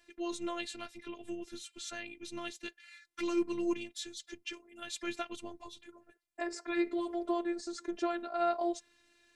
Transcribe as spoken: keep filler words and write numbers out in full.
it was nice, and I think a lot of authors were saying it was nice that global audiences could join. I suppose that was one positive of it. Yes, great global audiences could join. Uh, also.